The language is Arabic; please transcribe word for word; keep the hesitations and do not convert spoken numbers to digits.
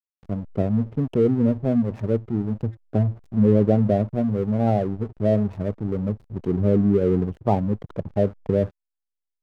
فانت ممكن تقول لي مثلا الحاجات اللي انت شفتها ان هي جامده مثلا، لان انا فعلا الحاجات اللي الناس بتقولها لي او اللي بشوفها على النت اقتراحات كده